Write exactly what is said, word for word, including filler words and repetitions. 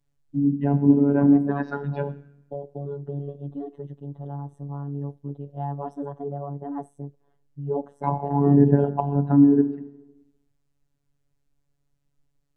Ya bunu öğrenmekte ne sakınca? Diyor çocuk intoleransı var mı yok mu diyor. Eğer varsa zaten devam edemezsin. Yoksa Ama öyle de anlatamıyorum ki.